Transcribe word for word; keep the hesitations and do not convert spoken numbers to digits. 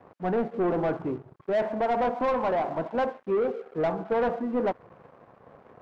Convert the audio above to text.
મને સોળ મળશે. તો x બરાબર સોળ મળ્યા, મતલબ કે લંબચોરસની જે